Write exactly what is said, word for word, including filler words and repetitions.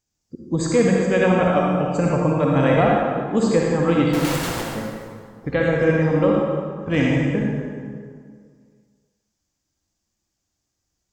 तो उसके बेसिस पे अगर हमें ऑप्शन परफॉर्म करना रहेगा तो उस केस में हम लोग ये तो क्या करेंगे हम लोग प्रिंट